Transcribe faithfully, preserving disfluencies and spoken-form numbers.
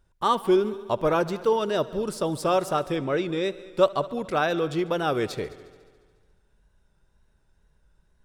આ ફિલ્મ અપરાજિતો અને અપુર સંસાર સાથે મળીને ધ અપુ ટ્રાયોલોજી બનાવે છે.